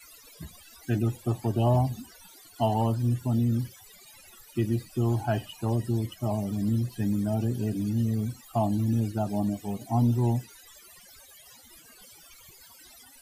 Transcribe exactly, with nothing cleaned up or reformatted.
به لطف خدا آغاز می‌کنیم دویست و هشتاد و چهارمین سمینار علمی کانون زبان قرآن رو